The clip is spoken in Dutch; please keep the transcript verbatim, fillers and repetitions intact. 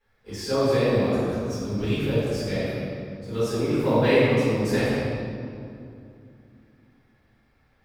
is zo zenuwachtig dat ze een brief heeft geschreven, zodat ze in ieder geval weet wat ze moet zeggen.